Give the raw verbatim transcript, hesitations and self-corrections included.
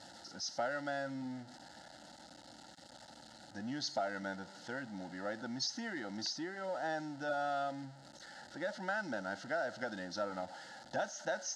Spider-Man, the new Spider-Man, the third movie, right? The Mysterio, Mysterio, and um, the guy from Ant-Man. I forgot. I forgot the names. I don't know. That's that's